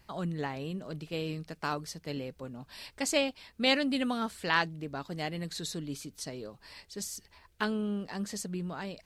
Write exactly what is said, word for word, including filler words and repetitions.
online o di kayo yung tatawag sa telepono. Kasi meron din ng mga flag, di ba? Kunyari nagsusolicit sa'yo. So, ang, ang sasabihin mo ay,